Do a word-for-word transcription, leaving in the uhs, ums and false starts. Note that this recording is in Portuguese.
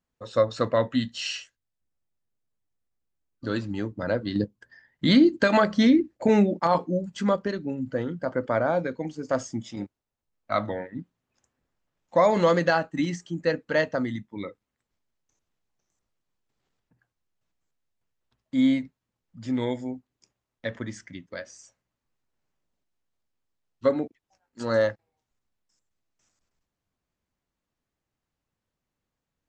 Só o seu palpite. Dois mil, maravilha. E estamos aqui com a última pergunta, hein? Tá preparada? Como você está se sentindo? Tá bom. Qual o nome da atriz que interpreta a Melípula? E, de novo, é por escrito essa. Vamos. Não é.